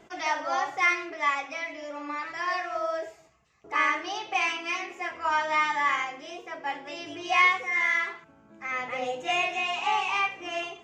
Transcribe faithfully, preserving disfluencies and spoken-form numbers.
Udah bosan belajar di rumah terus. Kami pengen sekolah lagi seperti biasa. A, B, C, D, E, F, G.